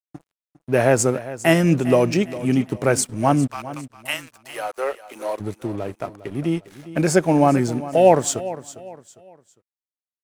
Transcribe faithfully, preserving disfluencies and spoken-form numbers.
There has an AND logic. You need to press one button and the other in order to light up the L E D. And the second one is an OR circuit.